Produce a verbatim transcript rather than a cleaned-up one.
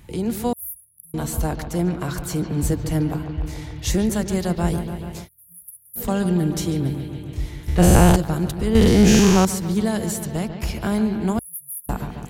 Info Donnerstag, dem achtzehnten September. Schön seid ihr dabei. Folgenden Themen. Das alte Wandbild im Schulhaus Wieler ist weg, ein neues da.